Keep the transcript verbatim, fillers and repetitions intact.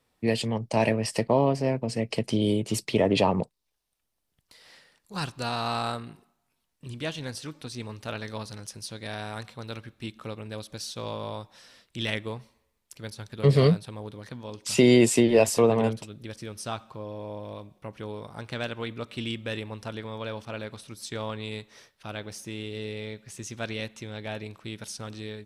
Ti piace montare queste cose? Cos'è che ti, ti ispira, diciamo? Guarda, mi piace innanzitutto sì montare le cose, nel senso che anche quando ero più piccolo prendevo spesso i Lego, che penso anche tu abbia Mhm. insomma avuto qualche volta. Sì, sì, Mi è sempre assolutamente. divertito, divertito un sacco, proprio anche avere poi i blocchi liberi e montarli come volevo, fare le costruzioni, fare questi, questi siparietti magari in cui i personaggi